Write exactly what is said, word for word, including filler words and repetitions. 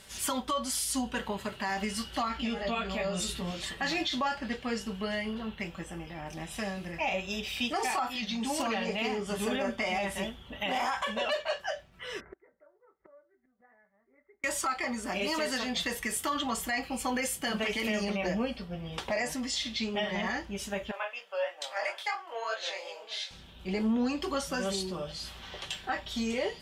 São todos super confortáveis, o toque e é maravilhoso. O toque é gostoso. A gente bota depois do banho, não tem coisa melhor, né, Sandra? É, e fica... Não sofre de insônia, né? Quem usa Sandra Tese. É, é. É só a camisalinha, mas a gente fez questão de mostrar em função da estampa, que é linda. É muito bonito. Parece um vestidinho, uhum. né? Isso daqui é uma libana. Olha que amor, gente. Ele é muito gostosinho. Gostoso. Aqui...